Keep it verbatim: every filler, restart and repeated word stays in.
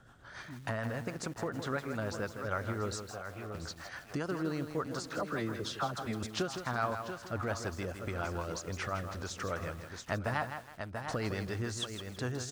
And I think it's important to recognize that, that our heroes are heroes. The other really important discovery that shocked me was just how aggressive the F B I was in trying to destroy him. And that, and that played into his, into his